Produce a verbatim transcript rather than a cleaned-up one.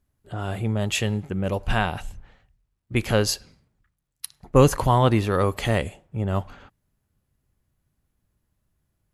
uh, he mentioned the middle path, because both qualities are okay, you know.